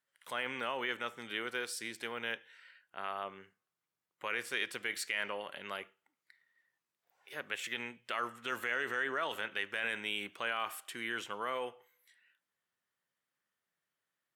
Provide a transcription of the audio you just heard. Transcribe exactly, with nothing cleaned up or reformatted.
claim, no, we have nothing to do with this. He's doing it. Um, but it's a, it's a big scandal. And, like, yeah, Michigan, are they're very, very relevant. They've been in the playoff two years in a row.